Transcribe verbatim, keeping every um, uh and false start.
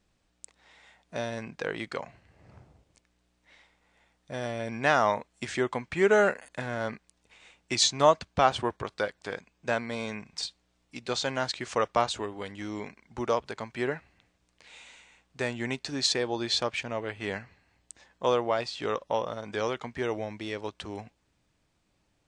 And there you go. And now, if your computer um, is not password protected, that means it doesn't ask you for a password when you boot up the computer, then you need to disable this option over here. Otherwise, your uh, the other computer won't be able to